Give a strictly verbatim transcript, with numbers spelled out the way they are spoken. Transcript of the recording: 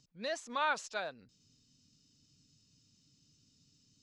Miss Marston!